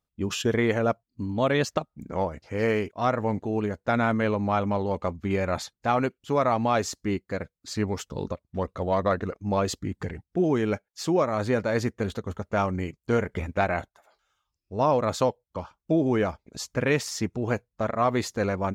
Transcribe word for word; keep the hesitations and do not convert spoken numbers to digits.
Jussi Riihelä. Morjesta. Noin, hei arvon kuulijat, tänään meillä on maailmanluokan vieras. Tämä on nyt suoraan MySpeaker-sivustolta, moikka vaan kaikille MySpeakerin puhujille. Suoraan sieltä esittelystä, koska tämä on niin törkeen täräyttävä. Laura Sokka, puhuja, stressipuhetta ravistelevan